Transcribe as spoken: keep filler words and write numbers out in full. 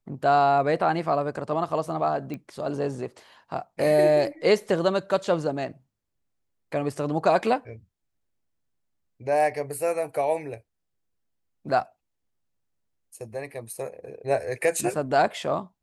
انت بقيت عنيف على فكره. طب انا خلاص، انا بقى هديك سؤال زي الزفت. ه- آه، ايه استخدام الكاتشب زمان؟ كانوا بيستخدموه كاكله؟ ده كان بيستخدم كعملة. لا. صدقني كان بيستخدم، لا ما الكاتشب. صدقكش اه.